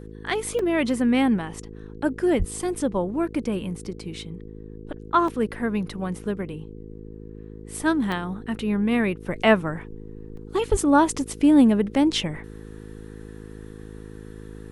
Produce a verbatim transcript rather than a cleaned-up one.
I see marriage as a man-must, a good, sensible, workaday institution, but awfully curving to one's liberty. Somehow, after you're married forever, life has lost its feeling of adventure.